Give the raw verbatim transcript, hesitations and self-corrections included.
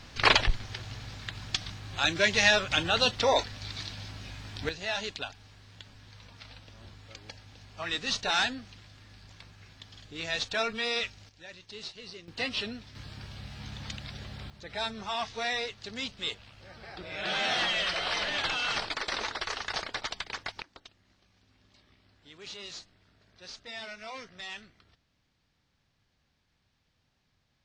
I'm going to have another talk with Herr Hitler. Only this time he has told me that it is his intention to come halfway to meet me. He wishes to spare an old man